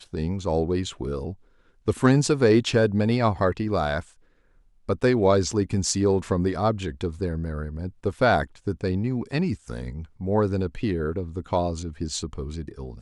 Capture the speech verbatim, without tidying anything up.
things always will. The friends of H had many a hearty laugh, but they wisely concealed from the object of their merriment the fact that they knew anything more than appeared of the cause of his supposed illness.